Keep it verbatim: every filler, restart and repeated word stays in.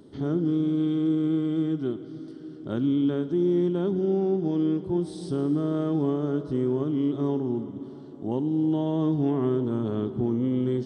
حميد الذي له ملك السماوات والأرض والله على كل